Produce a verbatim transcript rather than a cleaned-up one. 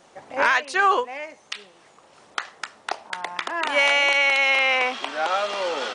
Achú. Ajá. Yeah. Cuidado.